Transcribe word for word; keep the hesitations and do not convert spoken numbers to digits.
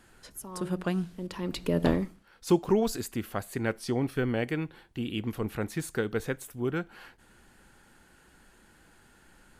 zu verbringen. So groß ist die Faszination für Megan, die eben von Franziska übersetzt wurde,